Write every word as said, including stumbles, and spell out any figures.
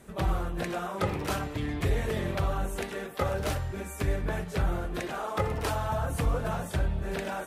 बांध लाऊंगा तेरे वास्ते फलक से मैं चांद लाऊंगा सोलह संद्रा